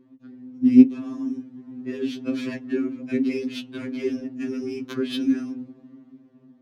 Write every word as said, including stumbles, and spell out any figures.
Napalm is effective against target enemy personnel.